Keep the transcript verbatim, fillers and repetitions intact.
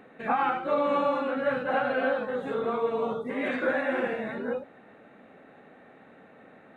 खातून दर्द शुरू थी